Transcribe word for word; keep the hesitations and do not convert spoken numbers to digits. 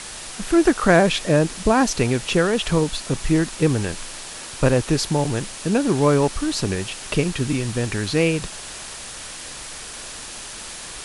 A further crash and blasting of cherished hopes appeared imminent, but at this moment another royal personage came to the inventor's aid.